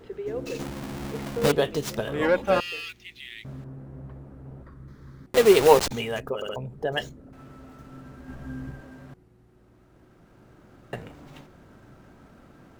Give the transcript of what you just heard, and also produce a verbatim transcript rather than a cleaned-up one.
To be open. Maybe I did spell it wrong. Maybe it was me that got it wrong, damn it.